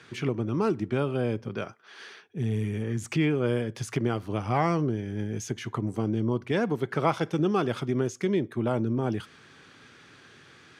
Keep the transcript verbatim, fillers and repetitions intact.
שלו בנמל, דיבר, אתה יודע, הזכיר את הסכמי אברהם, עסק שהוא כמובן מאוד גאה בו, וקרח את הנמל יחד עם ההסכמים, כי אולי הנמל